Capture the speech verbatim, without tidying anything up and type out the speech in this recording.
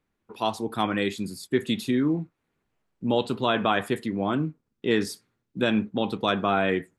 possible combinations, it's fifty-two multiplied by fifty-one is then multiplied by